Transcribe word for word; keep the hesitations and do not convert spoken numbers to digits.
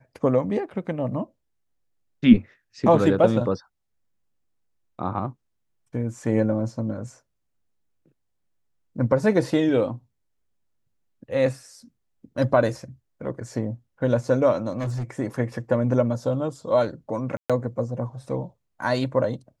Colombia, creo que no, ¿no? Sí, sí, Oh, por sí allá también pasa. pasa. Ajá. Sí, sí, el Amazonas. Me parece que sí he ido. Es, me parece, creo que sí. Fue la selva, no, no sé si fue exactamente el Amazonas o algún río que pasará justo ahí por ahí.